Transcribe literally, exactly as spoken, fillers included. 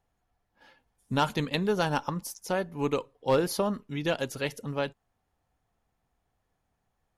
Nach dem Ende seiner Amtszeit wurde Olsson wieder als Rechtsanwalt